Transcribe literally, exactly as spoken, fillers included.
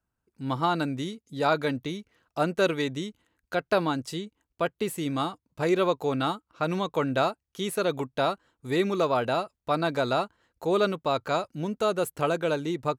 ಮಹಾನಂದಿ, ಯಾಗಂಟಿ, ಅಂತರ್ವೇದಿ, ಕಟ್ಟಮಾಂಚಿ, ಪಟ್ಟಿಸೀಮಾ, ಭೈರವಕೋನ, ಹನುಮಕೊಂಡ, ಕೀಸರಗುಟ್ಟ, ವೇಮುಲವಾಡ, ಪನಗಲ, ಕೋಲನುಪಾಕ ಮುಂತಾದ ಸ್ಥಳಗಳಲ್ಲಿ ಭಕ್ತರು